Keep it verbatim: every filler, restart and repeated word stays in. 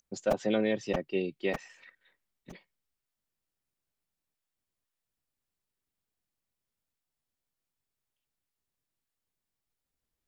Estás en la universidad, ¿qué, qué haces?